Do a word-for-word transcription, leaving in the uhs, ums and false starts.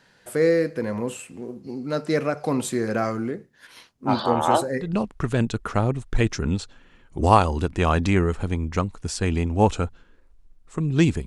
Fe, tenemos una tierra considerable, entonces, uh, eh, did not prevent a crowd of patrons, wild at the idea of having drunk the saline water, from leaving.